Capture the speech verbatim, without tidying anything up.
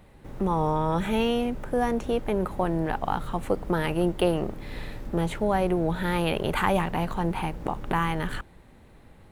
หมอให้เพื่อนที่เป็นคนแบบว่าเขาฝึกมาเก่งๆมาช่วยดูให้อะไรอย่างนี้ถ้าอยากได้คอนแทคบอกได้นะคะ